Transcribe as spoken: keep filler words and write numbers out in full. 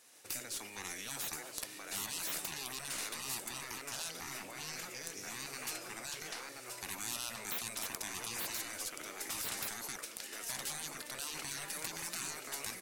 son maravillosas.